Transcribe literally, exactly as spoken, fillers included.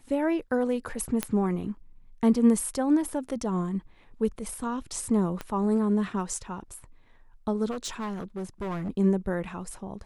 very early Christmas morning, and in the stillness of the dawn, with the soft snow falling on the housetops, a little child was born in the Bird household.